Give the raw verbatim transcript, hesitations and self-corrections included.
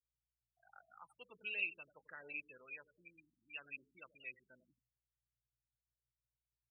αυτό το play ήταν το καλύτερο ή αυτή η αναλυσία play ήταν